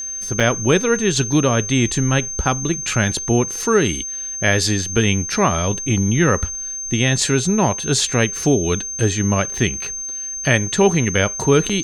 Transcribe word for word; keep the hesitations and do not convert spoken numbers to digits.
It's about whether it is a good idea to make public transport free, as is being trialled in Europe. The answer is not as straightforward as you might think. And talking about quirky,